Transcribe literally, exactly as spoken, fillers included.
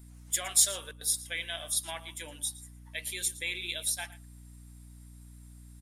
John Service, trainer of Smarty Jones, accused Bailey of sacrificing